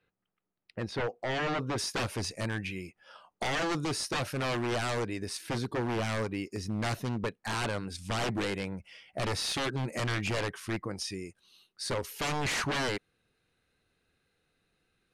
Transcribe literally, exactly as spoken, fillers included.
And so all of this stuff is energy. All of this stuff in our reality, this physical reality, is nothing but atoms vibrating at a certain energetic frequency. So feng shui